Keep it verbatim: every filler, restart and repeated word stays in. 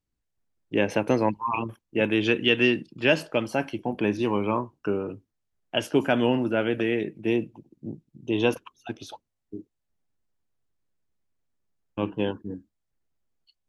Il y a certains endroits, il y a des, ge- il y a des gestes comme ça qui font plaisir aux gens que, est-ce qu'au Cameroun, vous avez des, des, des gestes comme ça qui sont... Ok, ok.